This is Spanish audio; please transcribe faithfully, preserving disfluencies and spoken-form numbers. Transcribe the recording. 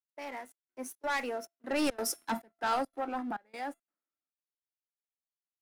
costeras, estuarios, ríos afectados por las mareas